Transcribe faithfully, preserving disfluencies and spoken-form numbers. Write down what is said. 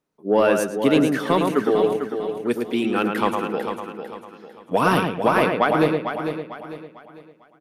was getting comfortable with being uncomfortable. Why? Why? Why do they?